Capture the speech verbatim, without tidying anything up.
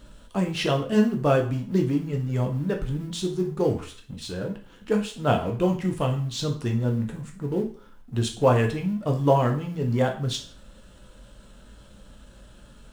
"I shall end by believing in the omnipotence of the ghost," he said. "Just now, don't you find something uncomfortable, disquieting, alarming in the atmosphere?"